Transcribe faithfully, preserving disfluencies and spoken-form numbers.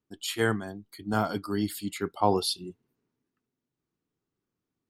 The chairman could not agree future policy.